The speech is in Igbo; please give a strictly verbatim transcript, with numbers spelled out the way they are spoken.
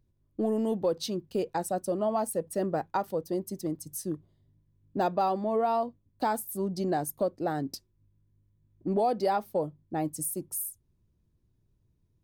nwụrụ n'ụbọchị nke asatọ n'ọnwa Septemba afọ twenty twenty-two na Balmoral Castle dị na Scotland mgbe ọ dị afọ ninety-six.